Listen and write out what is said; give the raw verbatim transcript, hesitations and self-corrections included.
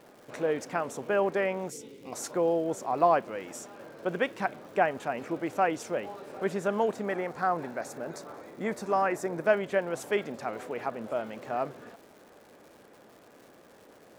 Includes council buildings, our schools, our libraries. But the big game change will be phase three, which is a multi-million pound investment utilising the very generous feed-in tariff we have in Birmingham